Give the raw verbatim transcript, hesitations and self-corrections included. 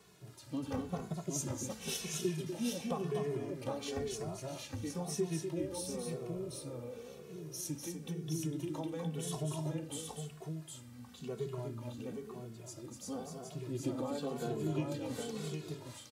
Et du coup, on parlait cash, et dans ces réponses, réponses c'était de, de, de, de, quand même de se rendre compte, de se rendre compte qu'il avait quand même, qu'il avait quand même dit ça comme ça, qu'il était quand même, il était conscient.